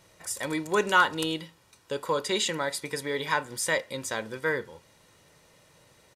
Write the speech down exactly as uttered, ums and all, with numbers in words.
And we would not need the quotation marks because we already have them set inside of the variable.